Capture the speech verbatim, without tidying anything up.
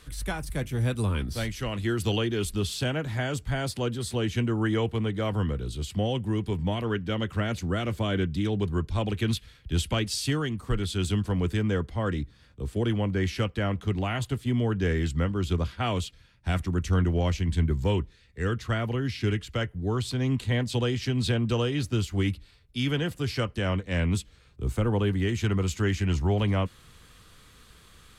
Scott's got your headlines. Thanks, Sean. Here's the latest. The Senate has passed legislation to reopen the government as a small group of moderate Democrats ratified a deal with Republicans despite searing criticism from within their party. The forty-one day shutdown could last a few more days. Members of the House have to return to Washington to vote. Air travelers should expect worsening cancellations and delays this week, even if the shutdown ends. The Federal Aviation Administration is rolling out